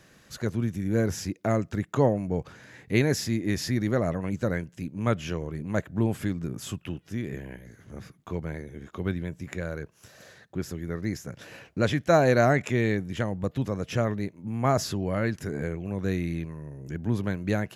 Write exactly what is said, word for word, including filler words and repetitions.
scaturiti diversi altri combo e in essi eh, si rivelarono i talenti maggiori. Mike Bloomfield su tutti, eh, come, come dimenticare questo chitarrista. La città era anche, diciamo, battuta da Charlie Musselwhite, eh, uno dei, dei bluesman bianchi